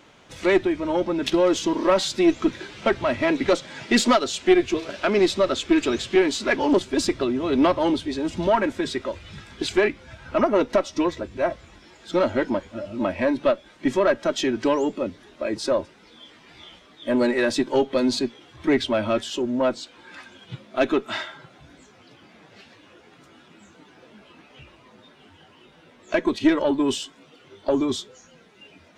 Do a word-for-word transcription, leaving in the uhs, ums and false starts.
afraid to even open the door. It's so rusty, it could hurt my hand, because it's not a spiritual, I mean, it's not a spiritual experience. It's like almost physical, you know, not almost physical, it's more than physical. It's very, I'm not going to touch doors like that. It's going to hurt my, uh, my hands, but before I touch it, the door opened by itself. And when it, as it opens, it breaks my heart so much. I could, I could hear all those, all those